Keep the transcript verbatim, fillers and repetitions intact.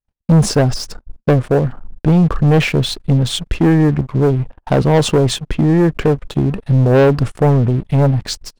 Incest, therefore, being pernicious in a superior degree, has also a superior turpitude and moral deformity annexed